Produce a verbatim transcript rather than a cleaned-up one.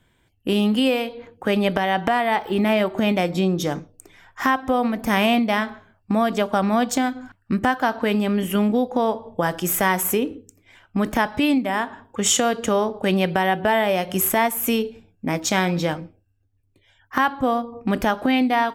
Iingie kwenye barabara inayokwenda Jinja. Hapo mtaenda moja kwa moja mpaka kwenye mzunguko wa Kisasi. Mtapinda kushoto kwenye barabara ya Kisasi na Chanja. Hapo mtakwenda